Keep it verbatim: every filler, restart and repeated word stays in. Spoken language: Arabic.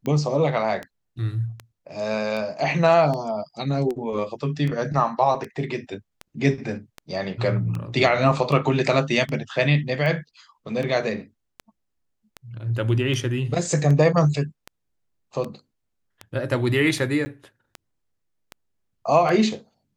بص هقول لك على حاجه. امم. آه، احنا انا وخطيبتي بعدنا عن بعض كتير جدا جدا، يعني يا كان نهار بتيجي ابيض. علينا فتره كل ثلاث ايام بنتخانق نبعد ونرجع تاني. طب ودي عيشه دي؟ بس كان دايما في. اتفضل. لا طب ودي عيشه ديت؟ اه، عيشه.